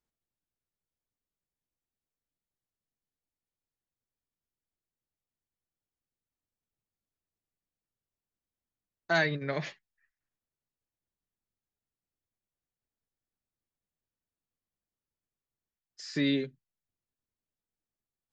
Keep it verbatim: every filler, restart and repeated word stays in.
Ay, no. Sí.